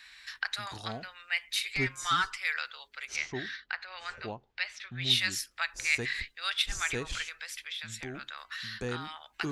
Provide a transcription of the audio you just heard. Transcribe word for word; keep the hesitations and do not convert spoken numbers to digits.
ಅಥವಾ ಒಂದು grand, ಮೆಚ್ಚುಗೆ ಮಾತು petit, ಹೇಳೋದು ಒಬ್ಬರಿಗೆ, chaud, ಅಥವಾ ಒಂದು froid, ಬೆಸ್ಟ್ mouillé, ವಿಶಸ್ ಬಗ್ಗೆ sec, ಯೋಚನೆ ಮಾಡಿ sèche, ಒಬ್ಬರಿಗೆ ಬೆಸ್ಟ್ ವಿಶಸ್ beau, ಹೇಳೋದು, belle,